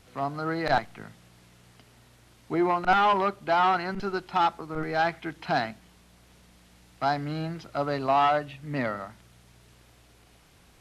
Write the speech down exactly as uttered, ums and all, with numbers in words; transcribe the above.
from the reactor. We will now look down into the top of the reactor tank by means of a large mirror.